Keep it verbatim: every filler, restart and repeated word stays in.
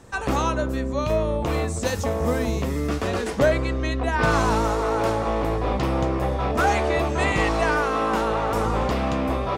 I'd harder before we set you free, and it's breaking me down.